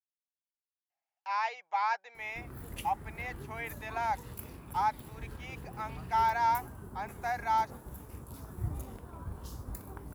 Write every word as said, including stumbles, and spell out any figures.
आई बाद में अपने छोड़ देलक आ तुर्कीक अंकारा अंतरराष्ट्रीय